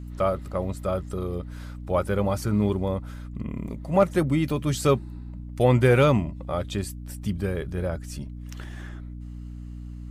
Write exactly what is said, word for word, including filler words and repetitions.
stat, ca un stat poate rămas în urmă. Cum ar trebui totuși să ponderăm acest tip de, de reacții?